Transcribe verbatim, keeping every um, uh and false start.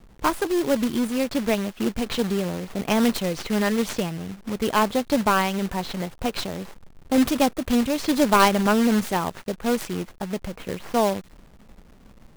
Possibly it would be easier to bring a few picture dealers and amateurs to an understanding with the object of buying Impressionist pictures, than to get the painters to divide among themselves the proceeds of the pictures sold.